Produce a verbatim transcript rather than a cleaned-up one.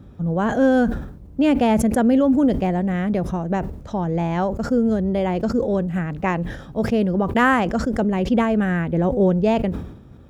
หนูว่าเออเนี่ยแกฉันจะไม่ร่วมหุ้นกับแกแล้วนะเดี๋ยวขอแบบถอนแล้วก็คือเงินใดๆก็คือโอนหารกันโอเคหนูก็บอกได้ก็คือกำไรที่ได้มาเดี๋ยวเราโอนแยกกัน